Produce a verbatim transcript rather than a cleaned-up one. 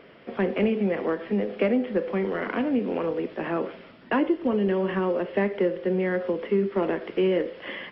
Find anything that works, and it's getting to the point where I don't even want to leave the house. I just want to know how effective the Miracle two product is.